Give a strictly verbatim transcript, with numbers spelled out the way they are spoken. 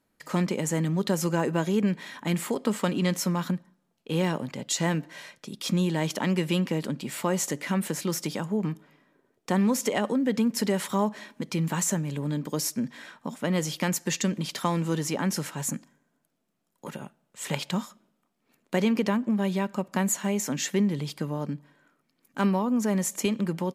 konnte er seine Mutter sogar überreden, ein Foto von ihnen zu machen. Er und der Champ, die Knie leicht angewinkelt und die Fäuste kampfeslustig erhoben. Dann musste er unbedingt zu der Frau mit den Wassermelonenbrüsten, auch wenn er sich ganz bestimmt nicht trauen würde, sie anzufassen. Oder vielleicht doch? Bei dem Gedanken war Jakob ganz heiß und schwindelig geworden. Am Morgen seines zehnten Geburtstags